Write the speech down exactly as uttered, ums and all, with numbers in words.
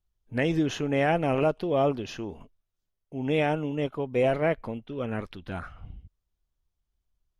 Nahi duzunean aldatu ahal duzu, unean uneko beharrak kontuan hartuta.